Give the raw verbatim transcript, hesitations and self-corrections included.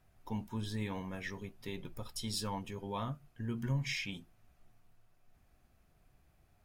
Composé en majorité de partisans du roi, le blanchit.